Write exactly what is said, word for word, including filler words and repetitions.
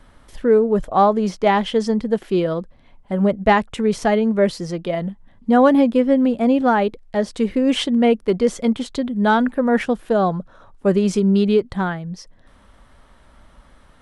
through with all these dashes into the field, and went back to reciting verses again. No one had given me any light as to who should make the disinterested, non-commercial film for these immediate times.